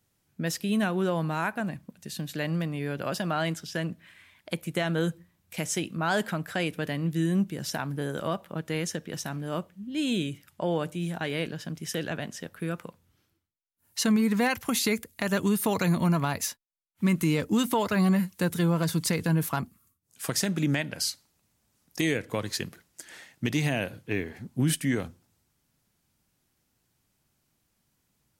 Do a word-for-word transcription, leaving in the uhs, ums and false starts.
maskiner ud over markerne, og det synes landmænd i øvrigt også er meget interessant, at de dermed kan se meget konkret, hvordan viden bliver samlet op, og data bliver samlet op lige over de arealer, som de selv er vant til at køre på. Som i et hvert projekt er der udfordringer undervejs, men det er udfordringerne, der driver resultaterne frem. For eksempel i mandags. Det er et godt eksempel. Med det her øh, udstyr,